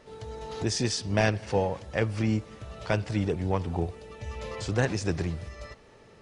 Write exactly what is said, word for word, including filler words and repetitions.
This is meant for every country that we want to go. So that is the dream.